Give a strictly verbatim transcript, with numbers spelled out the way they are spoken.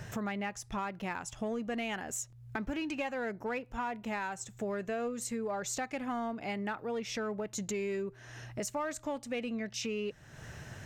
for my next podcast, Holy Bananas. I'm putting together a great podcast for those who are stuck at home and not really sure what to do as far as cultivating your chi.